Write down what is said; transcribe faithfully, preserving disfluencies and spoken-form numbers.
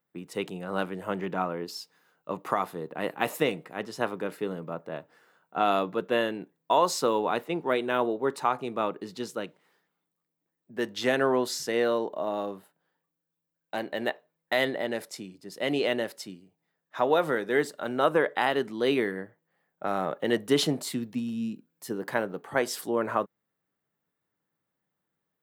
be taking eleven hundred dollars of profit. I, I think. I just have a gut feeling about that. Uh, but then also, I think right now what we're talking about is just like the general sale of an, an, an N F T, just any N F T. However, there's another added layer uh, in addition to the to the kind of the price floor and how